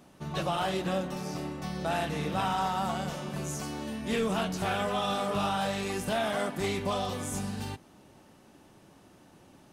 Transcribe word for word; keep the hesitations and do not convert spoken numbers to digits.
Divided many lands, you had terrorized their peoples.